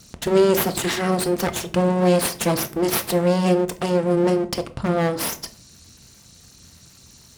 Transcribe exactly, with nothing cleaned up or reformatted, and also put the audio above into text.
Trees such a house and such a doorway suggest mystery and a romantic past.